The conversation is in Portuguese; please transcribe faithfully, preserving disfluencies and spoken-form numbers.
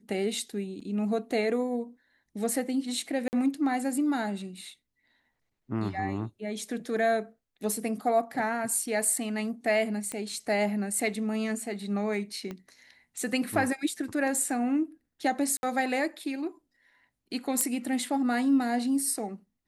texto e, e no roteiro você tem que descrever muito mais as imagens. E Uhum. aí a estrutura você tem que colocar se a cena é interna, se é externa, se é de manhã, se é de noite. Você tem que fazer uma estruturação que a pessoa vai ler aquilo e conseguir transformar em imagem e som.